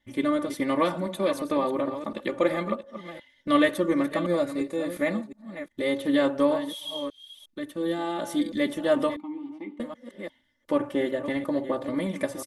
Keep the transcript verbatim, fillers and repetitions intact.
kilómetros. Si no ruedas mucho, eso te va a durar bastante. Yo, por ejemplo, no le he hecho el primer cambio de aceite de freno, le he hecho ya dos, le he hecho ya, sí, le he hecho ya dos cambios de aceite, porque ya tiene como cuatro mil, casi